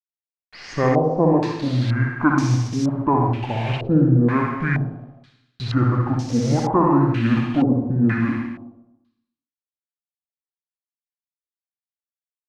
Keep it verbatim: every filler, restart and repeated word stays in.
சலசலப்பும் ஈக்களின் கூட்டம் காற்றை நிரப்பி எனக்கு குமட்டலை ஏற்படுத்தியது.